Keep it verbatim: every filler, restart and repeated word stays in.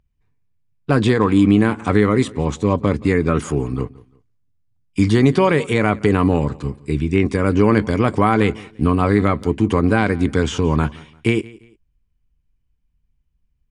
La Gerolimina aveva risposto a partire dal fondo. Il genitore era appena morto, evidente ragione per la quale non aveva potuto andare di persona, e